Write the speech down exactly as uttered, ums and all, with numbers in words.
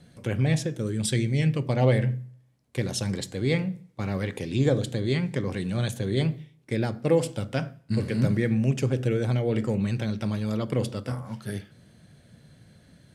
Tres meses te doy un seguimiento para ver que la sangre esté bien, para ver que el hígado esté bien, que los riñones esté bien, que la próstata, porque uh-huh. también muchos esteroides anabólicos aumentan el tamaño de la próstata. Ah, okay.